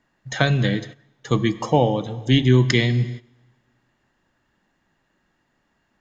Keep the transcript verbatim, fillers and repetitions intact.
intended to be called video game